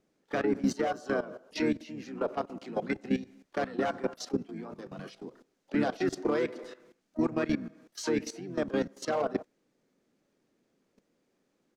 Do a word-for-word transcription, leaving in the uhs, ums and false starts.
care vizează cei cinci virgulă patru kilometri care leagă Sfântul Ion de Mănăștur. Prin acest proiect urmărim să extindem rețeaua de